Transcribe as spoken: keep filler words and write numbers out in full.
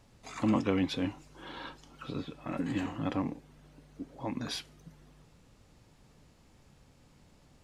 I'm not going to, because I, you know, I don't want this